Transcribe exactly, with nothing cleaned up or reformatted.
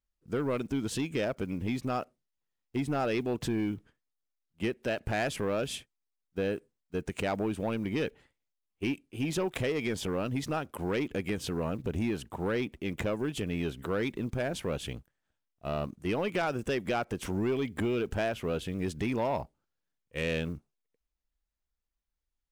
they're running through the C gap, and he's not he's not able to get that pass rush that that the Cowboys want him to get. He he's okay against the run. He's not great against the run, but he is great in coverage, and he is great in pass rushing. Um, the only guy that they've got that's really good at pass rushing is D-Law. And